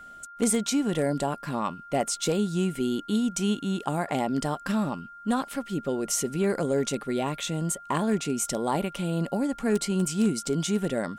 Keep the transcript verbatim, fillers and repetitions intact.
Visit Juvederm dot com. That's J U V E D E R M dot com. Not for people with severe allergic reactions, allergies to lidocaine, or the proteins used in Juvederm.